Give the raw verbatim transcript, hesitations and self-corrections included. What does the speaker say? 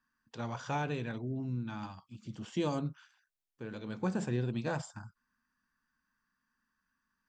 trabajar en alguna institución, pero lo que me cuesta es salir de mi casa.